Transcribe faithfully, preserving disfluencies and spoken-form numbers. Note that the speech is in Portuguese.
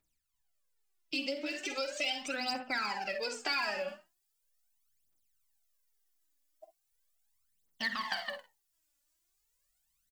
E depois que você entrou na quadra, gostaram?